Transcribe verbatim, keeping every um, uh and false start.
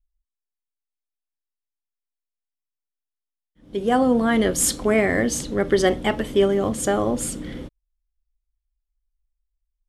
The yellow line of squares represent epithelial cells.